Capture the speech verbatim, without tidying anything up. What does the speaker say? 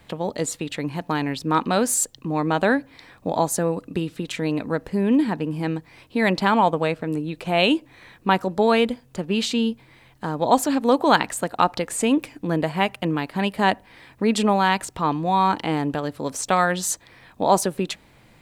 Festival is featuring headliners Matmos, More Mother. We'll also be featuring Rapoon, having him here in town all the way from the U K. Michael Boyd, Tavishi. Uh, we'll also have local acts like Optic Sync, Linda Heck and Mike Honeycutt. Regional acts, Pas Moi and Belly Full of Stars. We'll also feature